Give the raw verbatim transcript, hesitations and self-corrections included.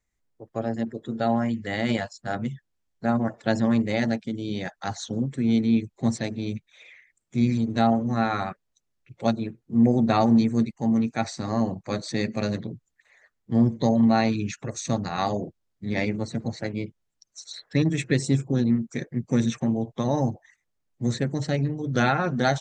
Ou, por exemplo, tu dá uma ideia, sabe? Dá uma, trazer uma ideia daquele assunto e ele consegue te dar uma. Pode moldar o nível de comunicação, pode ser, por exemplo, num tom mais profissional, e aí você consegue, sendo específico em, em coisas como o tom, você consegue mudar